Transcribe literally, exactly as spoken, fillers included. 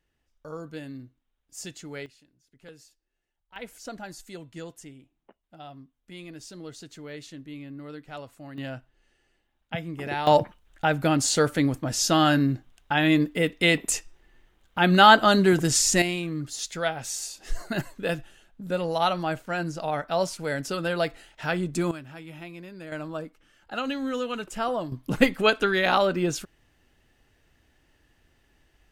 urban situations, because I sometimes feel guilty um, being in a similar situation, being in Northern California. I can get out. I've gone surfing with my son. I mean, it, it, I'm not under the same stress that, that a lot of my friends are elsewhere. And so they're like, how you doing? How you hanging in there? And I'm like, I don't even really want to tell them like what the reality is.